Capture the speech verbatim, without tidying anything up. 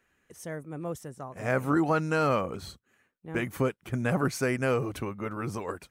serve mimosas all day. Everyone knows no. Bigfoot can never say no to a good resort.